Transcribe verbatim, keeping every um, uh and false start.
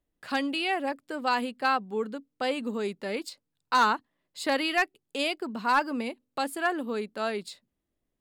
खण्डीय रक्तवाहिका बुर्द पैघ होइत अछि आ शरीरक एक भागमे पसरल होइत अछि।